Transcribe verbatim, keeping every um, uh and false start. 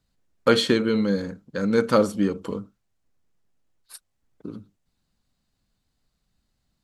Aşevi mi? Yani ne tarz bir yapı?